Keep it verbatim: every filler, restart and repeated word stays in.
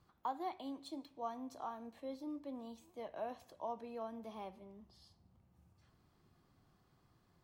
Other ancient ones are imprisoned beneath the earth or beyond the heavens.